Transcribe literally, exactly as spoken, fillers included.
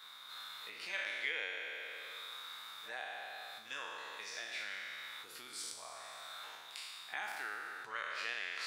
It can't be good. That milk is entering the food supply. After Brett Jennings